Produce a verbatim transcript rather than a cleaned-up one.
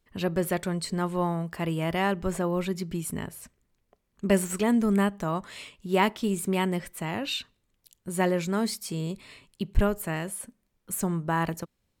żeby zacząć nową karierę albo założyć biznes. Bez względu na to, jakiej zmiany chcesz, zależności i proces są bardzo